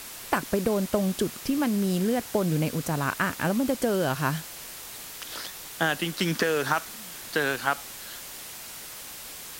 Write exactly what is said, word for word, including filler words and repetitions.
ตักไปโดนตรงจุดที่มันมีเลือดปนอยู่ในอุจจาระอ่ะแล้วมันจะเจอเหรอคะอ่าจริงๆเจอครับเจอครับ